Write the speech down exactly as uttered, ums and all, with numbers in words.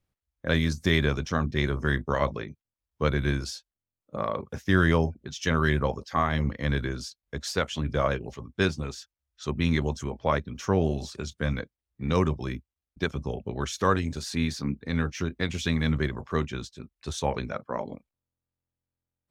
And I use data, the term data, very broadly, but it is uh, ethereal. It's generated all the time, and it is exceptionally valuable for the business. So being able to apply controls has been notably difficult, but we're starting to see some inter- interesting and innovative approaches to, to solving that problem.